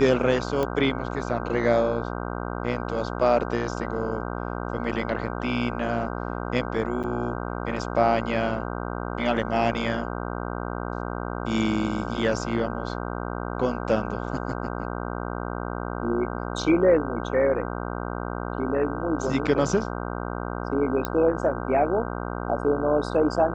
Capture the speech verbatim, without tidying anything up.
del resto, primos que están regados en todas partes. Tengo familia en Argentina, en Perú, en España, en Alemania, y, y así vamos contando. Y Chile es muy chévere. Chile es muy bonito. ¿Sí conoces? Sí, yo estuve en Santiago hace unos seis años.